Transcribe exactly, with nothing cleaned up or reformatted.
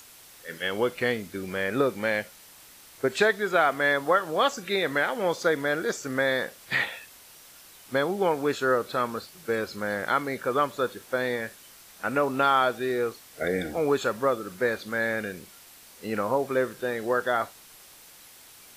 Hey, man, what can you do, man? Look, man. But check this out, man. Once again, man, I want to say, man, listen, man. Man, we want to wish Earl Thomas the best, man. I mean, because I'm such a fan. I know Nas is. I am. I want to wish our brother the best, man. And, you know, hopefully everything work out